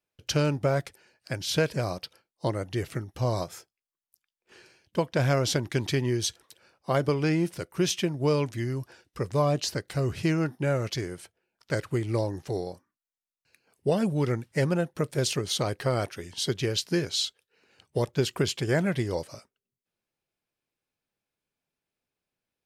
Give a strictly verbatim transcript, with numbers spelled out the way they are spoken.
turned back and set out on a different path. Doctor Harrison continues, I believe the Christian worldview provides the coherent narrative that we long for. Why would an eminent professor of psychiatry suggest this? What does Christianity offer?